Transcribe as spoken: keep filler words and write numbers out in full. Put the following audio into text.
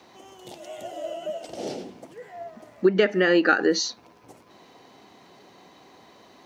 We definitely got this.